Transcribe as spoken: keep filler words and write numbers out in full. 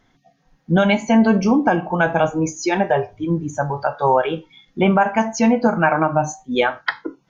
Non essendo giunta alcuna trasmissione dal team di sabotatori, le imbarcazioni tornarono a Bastia.